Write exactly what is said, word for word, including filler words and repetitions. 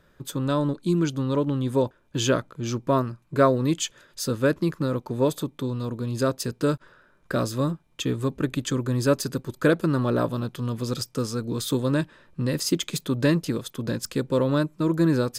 национално и международно ниво Жак Жупан Галунич, съветник на ръководството на организацията, казва, че въпреки че организацията подкрепя намаляването на възрастта за гласуване, не всички студенти в студентския парламент на организацията